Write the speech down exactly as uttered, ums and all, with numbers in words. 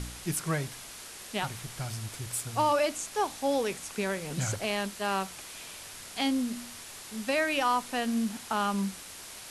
it's great. Yeah. But if it doesn't, it's... Um, oh, it's the whole experience. Yeah. And, uh, and very often... Um,